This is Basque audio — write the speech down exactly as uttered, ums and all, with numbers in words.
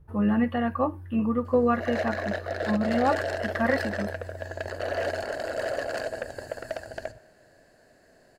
lanetarako inguruko uharteetako obreroak ekarri zituzten.